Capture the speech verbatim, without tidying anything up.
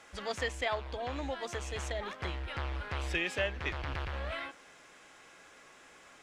Você ser autônomo ou você ser C L T? Ser C L T.